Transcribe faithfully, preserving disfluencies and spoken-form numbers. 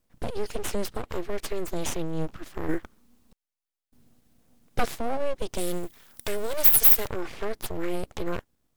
but you can choose whatever translation you prefer. Before we begin, I want us to set our hearts right and our